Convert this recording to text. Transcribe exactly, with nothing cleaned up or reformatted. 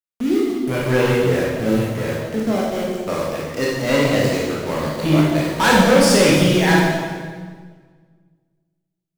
But really? Yeah, really? Yeah. The Philippines. Okay. It, and he has good performance. He, I will say he,